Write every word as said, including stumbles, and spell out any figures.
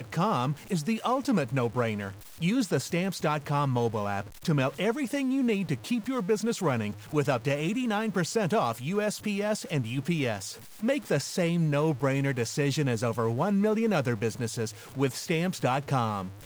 com is the ultimate no-brainer. Use the Stamps dot com mobile app to mail everything you need to keep your business running with up to eighty-nine percent off U S P S and U P S. Make the same no-brainer decision as over one million other businesses with Stamps dot com.